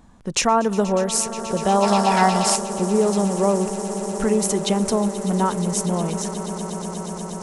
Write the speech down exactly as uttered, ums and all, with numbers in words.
The trot of the horse, the bells on the harness, the wheels on the road produced a gentle, monotonous noise.